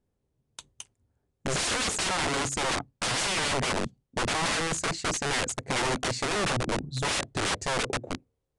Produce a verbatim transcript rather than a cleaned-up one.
da sun samun sama a manyan gari da kuma wani sashi suna tsakanin ashirin da hudu zuwa talatin da uku.